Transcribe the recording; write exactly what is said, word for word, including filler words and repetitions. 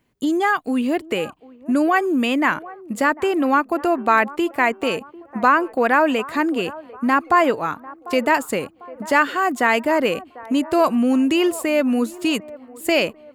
ᱤᱧᱟᱹᱜ ᱩᱭᱦᱟᱹᱨ ᱛᱮ ᱱᱚᱣᱟᱧ ᱢᱮᱱᱟ ᱡᱟᱛᱮ ᱱᱚᱣᱟ ᱠᱚᱫᱚ ᱵᱟᱹᱲᱛᱤ ᱠᱟᱭᱛᱮ ᱵᱟᱝ ᱠᱚᱨᱟᱣ ᱞᱮᱠᱷᱟᱱ ᱜᱮ ᱱᱟᱯᱟᱭᱚᱜᱼᱟ ᱪᱮᱫᱟᱜ ᱥᱮ ᱡᱟᱦᱟᱸ ᱡᱟᱭᱜᱟ ᱨᱮ ᱱᱤᱛᱚᱜ ᱢᱩᱱᱫᱤᱞ ᱥᱮ ᱢᱚᱥᱡᱤᱫ ᱥᱮ